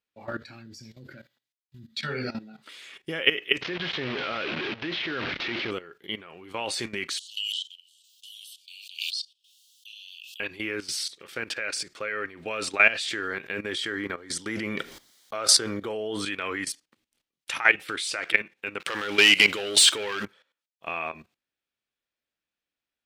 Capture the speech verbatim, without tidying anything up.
a hard time saying, okay, turn it on now. Yeah, it, it's interesting. Uh, this year in particular, you know, we've all seen the and he is a fantastic player, and he was last year, and, and this year, you know, he's leading us in goals. You know, he's tied for second in the Premier League in goals scored. Um,